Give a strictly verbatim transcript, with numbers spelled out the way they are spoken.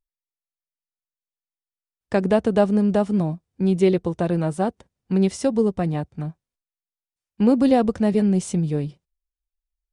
Когда-то давным-давно, недели полторы назад, мне все было понятно. Мы были обыкновенной семьей.